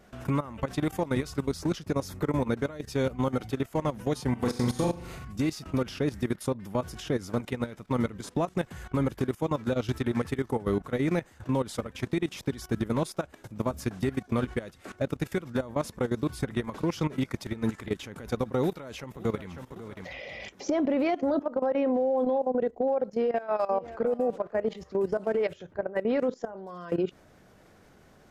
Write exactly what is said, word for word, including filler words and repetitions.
к нам по телефону. Если вы слышите нас в Крыму, набирайте номер телефона восемь восемьсот десять ноль шесть девятьсот двадцать шесть. Звонки на этот номер бесплатны. Номер телефона для жителей материковой Украины ноль сорок четыре четыреста девяносто двадцать девять ноль пять. Этот эфир для вас проведут Сергей Макрушин и Катерина Некреча. Катя, доброе утро. О чем поговорим? О чем поговорим? Всем привет. Мы поговорим о новом рекорде в Крыму по количеству заболевших коронавирусом.